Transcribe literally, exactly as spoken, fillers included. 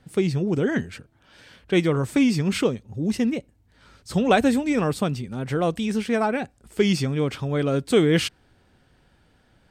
飞行物的认识，这就是飞行摄影无线电。从莱特兄弟那儿算起呢，直到第一次世界大战，飞行就成为了最为